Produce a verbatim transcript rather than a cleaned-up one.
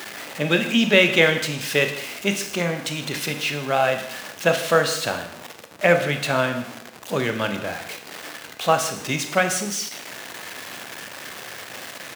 And with eBay Guaranteed Fit, it's guaranteed to fit your ride the first time, every time, or your money back. Plus, at these prices,